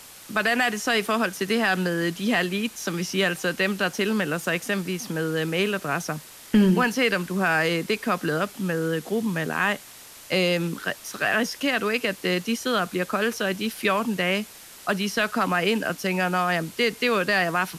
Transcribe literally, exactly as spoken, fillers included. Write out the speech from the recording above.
Hvordan er det så i forhold til det her med de her leads, som vi siger, altså dem, der tilmelder sig eksempelvis med mailadresser? Mm. Uanset om du har det koblet op med gruppen eller ej, øh, risikerer du ikke, at de sidder og bliver kolde så i de fjorten dage, og de så kommer ind og tænker, nå, jamen, det, det var der, jeg var for